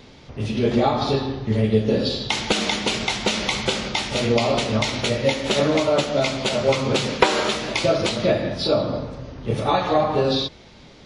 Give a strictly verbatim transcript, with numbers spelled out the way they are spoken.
If you do it the opposite, you're going to get this. And a lot of, you know, everyone I've, I've worked with does this. Okay, so if I drop this,